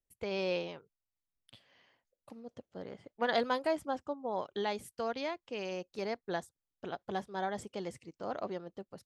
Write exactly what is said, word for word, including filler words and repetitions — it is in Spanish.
Este, ¿cómo te podría decir? Bueno, el manga es más como la historia que quiere plas- pla- plasmar ahora sí que el escritor, obviamente pues